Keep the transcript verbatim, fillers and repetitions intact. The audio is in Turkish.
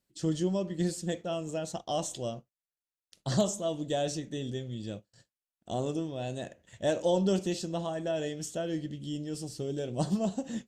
Çocuğuma bir gün SmackDown izlerse asla asla bu gerçek değil demeyeceğim. Anladın mı? Yani eğer on dört yaşında hala Rey Mysterio gibi giyiniyorsa söylerim ama